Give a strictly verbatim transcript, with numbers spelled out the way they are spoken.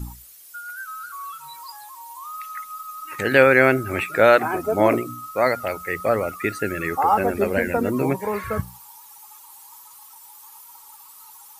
Hello everyone, नमस्कार, good morning. स्वागत है आपका एक और बार फिर से मेरे यूट्यूब चैनल नवराइडर नंदू में।